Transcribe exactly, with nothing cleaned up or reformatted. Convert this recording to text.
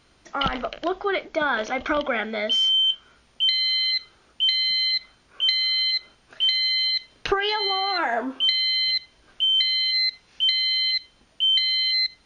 on, but look what it does. I programmed this. Pre-alarm.